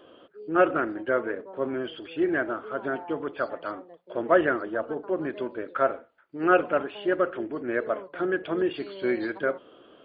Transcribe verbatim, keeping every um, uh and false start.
Nardan Dabe, Common Sushina, Hajan Jobu Chapatan, Combayan, Yabu Pomi to Bekar, Nardar Sheba Tumbu Nebar, Tami Tomishik Suyuta,